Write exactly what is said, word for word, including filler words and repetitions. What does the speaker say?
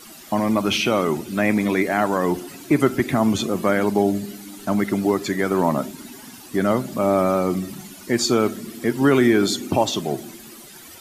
on another show, namely Arrow, if it becomes available and we can work together on it. You know, um, it's a, it really is possible.